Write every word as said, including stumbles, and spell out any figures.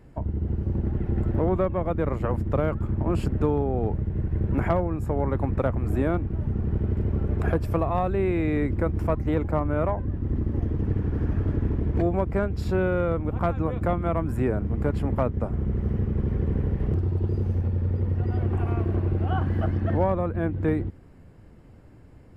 ودابا غادي نرجعوا في الطريق ونشدو، نحاول نصور لكم الطريق مزيان، حيت في الالي كانت طفات لي الكاميرا وما كانتش مقاد الكاميرا مزيان، ما كانتش مقاده. فوالا الام تي